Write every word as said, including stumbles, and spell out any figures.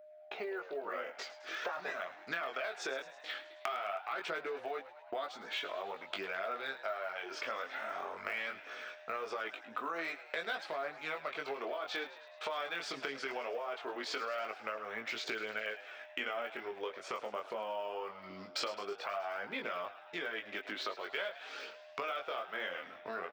care for right. it. Stop now, it. Now, that said, uh, I tried to avoid watching this show. I wanted to get out of it. Uh, it was kind of like, oh, man. And I was like, great. And that's fine. You know, my kids wanted to watch it. Fine. There's some things they want to watch where we sit around if I'm not really interested in it. You know, I can look at stuff on my phone some of the time. You know, you know, you can get through stuff like that. But I thought, man, we're going to